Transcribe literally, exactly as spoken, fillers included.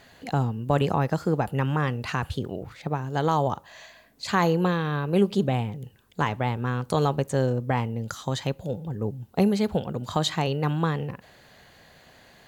เอ่อบอดี้ออยล์ก็คือแบบน้ำมันทาผิวใช่ป่ะแล้วเราอ่ะใช้มาไม่รู้กี่แบรนด์หลายแบรนด์มากจนเราไปเจอแบรนด์นึงเขาใช้ผงอารมณ์เอ้ยไม่ใช่ผงอารมณ์เขาใช้น้ำมันอ่ะ